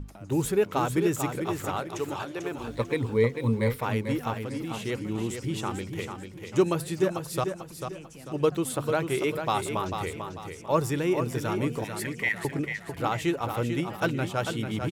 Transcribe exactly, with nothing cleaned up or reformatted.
दूसरे काबिल जिक्र अफराद जो मोहल्ले में मुंतकिल हुए उनमें फायदी आफरीदी शेख यूनुस भी शामिल थे, जो मस्जिद अक्सा कुब्बतुस सखरा के एक पासबान थे, और जिला इंतजामी कौंसिल के रुकन राशिद अफंदी अल नशाशीबी भी